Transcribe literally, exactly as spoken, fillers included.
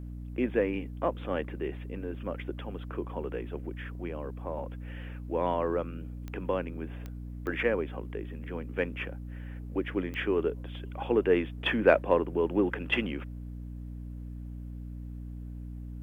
is a upside to this, in as much that Thomas Cook Holidays, of which we are a part, are um, combining with British Airways Holidays in joint venture, which will ensure that holidays to that part of the world will continue